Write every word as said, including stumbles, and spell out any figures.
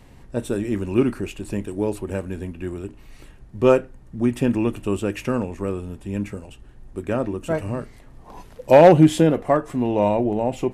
That's uh, even ludicrous to think that wealth would have anything to do with it. But we tend to look at those externals rather than at the internals. But God looks right at the heart. All who sin apart from the law will also